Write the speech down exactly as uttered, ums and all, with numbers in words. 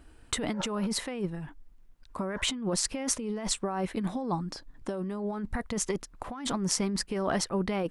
to enjoy his favor. Corruption was scarcely less rife in Holland, though no one practiced it quite on the same scale as Odijk